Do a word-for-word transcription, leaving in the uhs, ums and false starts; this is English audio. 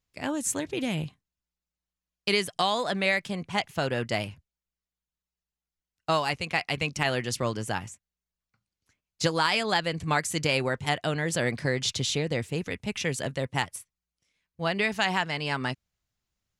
Oh, it's Slurpee Day. It is All American Pet Photo Day. Oh, I think I, I think Tyler just rolled his eyes. July eleventh marks the day where pet owners are encouraged to share their favorite pictures of their pets. Wonder if I have any on my